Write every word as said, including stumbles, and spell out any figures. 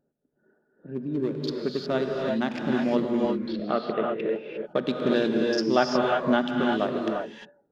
Reviewers criticize the National Mall region's architecture, particularly its lack of natural light.